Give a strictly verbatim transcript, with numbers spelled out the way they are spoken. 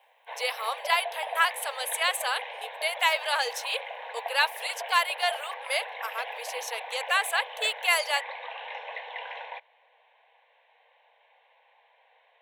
जे हम जाहि ठंढाक समस्यासँ निपटैत आबि रहल छी ओकरा फ्रिज कारीगर रूपमे अहाँक विशेषज्ञतासँ ठीक कयल जायत।